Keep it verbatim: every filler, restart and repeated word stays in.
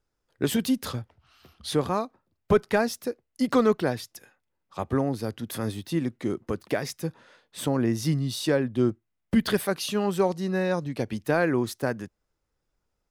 Le sous-titre sera « Podcast iconoclaste ». Rappelons à toutes fins utiles que « podcast » sont les initiales de « putréfactions ordinaires du capital au stade